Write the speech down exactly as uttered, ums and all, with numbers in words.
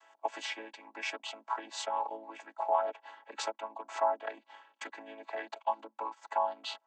Officiating bishops and priests are always required, except on Good Friday, to communicate under both kinds.